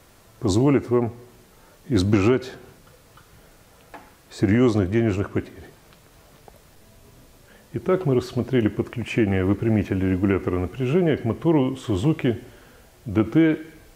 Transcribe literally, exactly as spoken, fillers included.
позволит вам избежать серьезных денежных потерь. Итак, мы рассмотрели подключение выпрямителя регулятора напряжения к мотору Suzuki ди ти